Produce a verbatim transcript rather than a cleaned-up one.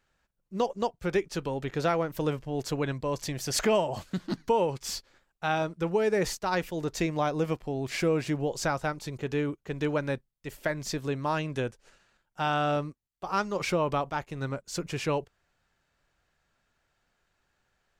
not not predictable because I went for Liverpool to win and both teams to score, but um, the way they stifled a team like Liverpool shows you what Southampton can do can do when they're defensively minded. Um, but I'm not sure about backing them at such a short.